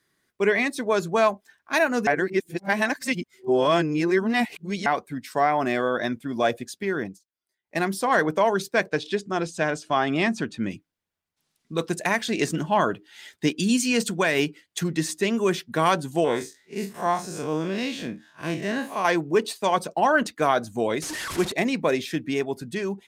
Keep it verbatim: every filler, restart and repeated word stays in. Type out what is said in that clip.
But her answer was, well, I don't know that if it's out through trial and error and through life experience. And I'm sorry, with all respect, that's just not a satisfying answer to me. Look, that actually isn't hard. The easiest way to distinguish God's voice is process of elimination. Identify which thoughts aren't God's voice, which anybody should be able to do,